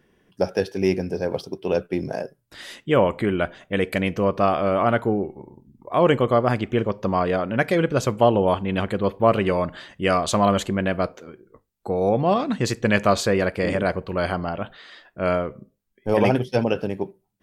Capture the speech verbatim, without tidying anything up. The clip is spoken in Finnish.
lähtee sitten liikenteeseen vasta, kun tulee pimeä. Joo, kyllä. Eli niin tuota, aina kun aurinko alkaa vähänkin pilkottamaan ja ne näkee ylipäätänsä valoa, niin ne hakeutuvat varjoon ja samalla myöskin menevät koomaan ja sitten ne taas sen jälkeen herää, kun tulee hämärä. Joo, eli vähän niin kuin semmoinen, että niinku